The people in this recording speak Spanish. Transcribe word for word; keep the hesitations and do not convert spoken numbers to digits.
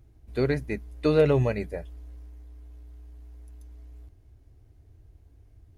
Escritores de toda la humanidad.